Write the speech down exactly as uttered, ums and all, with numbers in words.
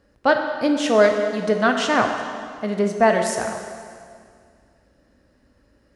But, in short, you did not shout, and it is better so.